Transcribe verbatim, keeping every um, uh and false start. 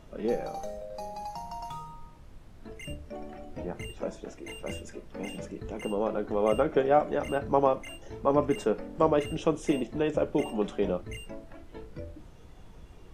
Oh yeah. Ja, ich weiß, wie das geht, ich weiß, wie das geht, ich weiß, wie das geht. Danke, Mama, danke, Mama, danke. Ja, ja, ja, Mama, Mama, bitte. Mama, ich bin schon zehn, ich bin jetzt ein Pokémon-Trainer.